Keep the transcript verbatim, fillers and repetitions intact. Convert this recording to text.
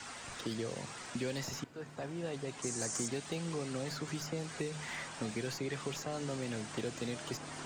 que yo, yo necesito esta vida, ya que la que yo tengo no es suficiente, no quiero seguir esforzándome, no quiero tener que